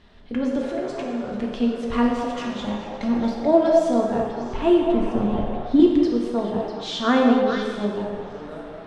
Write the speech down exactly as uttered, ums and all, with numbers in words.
It was the first room of the king's palace of treasure, and it was all of silver. It was paved with silver, heaped with silver, shining with silver.